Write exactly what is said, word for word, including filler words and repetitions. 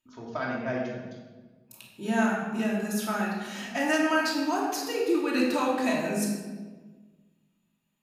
for fan engagement. Yeah, yeah, that's right. And then, Martin, what do they do with the tokens?